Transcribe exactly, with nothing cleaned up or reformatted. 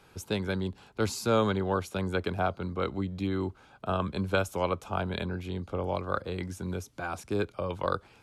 things. I mean, there's so many worse things that can happen, but we do um, invest a lot of time and energy and put a lot of our eggs in this basket of our